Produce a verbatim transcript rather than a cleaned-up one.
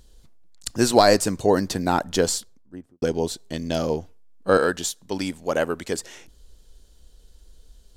this is why it's important to not just read food labels and know or, or just believe whatever, because